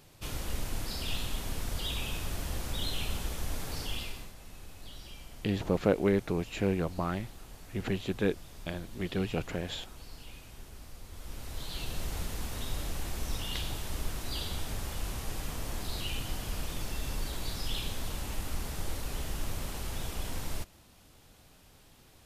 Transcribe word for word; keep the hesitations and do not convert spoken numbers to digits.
It is a perfect way to clear your mind, revisit and reduce your stress.